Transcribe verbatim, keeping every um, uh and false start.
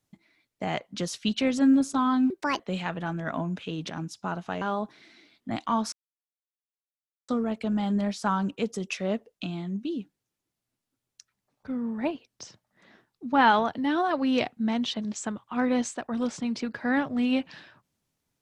that just features in the song, but they have it on their own page on Spotify. And I also recommend their song It's a Trip and B. Great. Well, now that we mentioned some artists that we're listening to currently,